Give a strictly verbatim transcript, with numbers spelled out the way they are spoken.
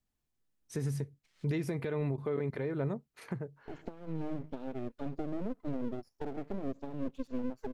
Sí, sí, sí. Dicen que era un juego increíble, ¿no? Estaba muy padre, tanto el uno como el dos, pero creo que me gustaba muchísimo más el